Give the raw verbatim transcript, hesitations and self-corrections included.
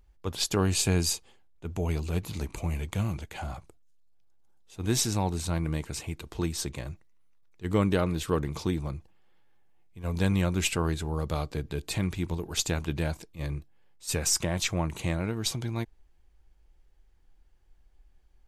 But the story says the boy allegedly pointed a gun at the cop. So this is all designed to make us hate the police again. They're going down this road in Cleveland. You know, then the other stories were about the, the ten people that were stabbed to death in Saskatchewan, Canada, or something like that.